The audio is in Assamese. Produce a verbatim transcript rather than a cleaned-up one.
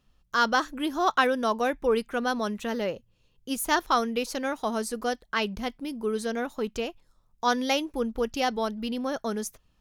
আৱাসগৃহ আৰু নগৰ পৰিক্ৰমা মন্ত্ৰালয়ে ঈশা ফাউণ্ডেশ্যনৰ সহযোগত আধ্যাত্মিক গুৰুজনৰ সৈতে অনলাইন পোনপটীয়া মত বিনিময় অনুষ্ঠান